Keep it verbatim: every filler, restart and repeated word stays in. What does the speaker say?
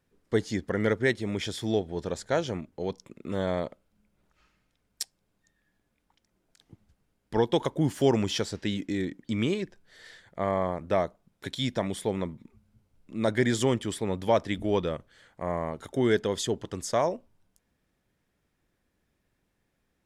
пойти. Про мероприятие мы сейчас в лоб вот расскажем. Вот э, про то, какую форму сейчас это и, и, имеет. Э, да, какие там условно на горизонте условно два-три года, э, какой у этого всего потенциал.